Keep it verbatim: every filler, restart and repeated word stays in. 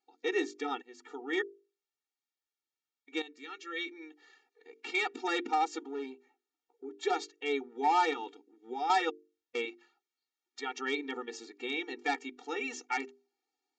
It is done. His career, again, DeAndre Ayton can't play possibly just a wild, wild day. DeAndre Ayton never misses a game. In fact, he plays, I